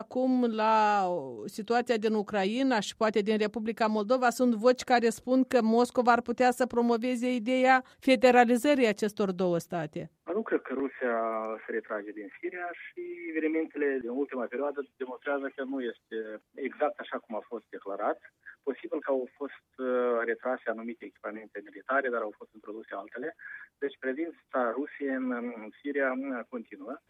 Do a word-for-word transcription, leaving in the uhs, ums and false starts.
acum la situația din Ucraina și poate din Republica Moldova, sunt voci care spun că Moscova ar putea să promoveze ideea federalizării acestor două state. Nu cred că Rusia se retrage din Siria și evenimentele din ultima perioadă demonstrează că nu este exact așa cum a fost declarat. Posibil că au fost retrase anumite echipamente militare, dar au fost introduse altele. Deci prezența Rusiei în Siria continuă.